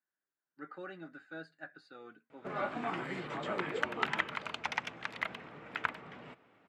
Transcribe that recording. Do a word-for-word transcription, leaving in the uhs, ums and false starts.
Recording of the first episode of...